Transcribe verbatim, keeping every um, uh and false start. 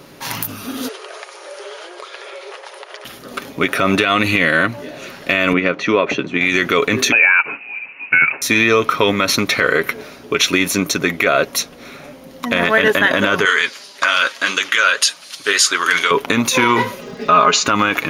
We come down here, and we have two options. We either go into coelomesenteric, which leads into the gut, and, and, and, and, and other, uh, and the gut. Basically, we're going to go into uh, our stomach and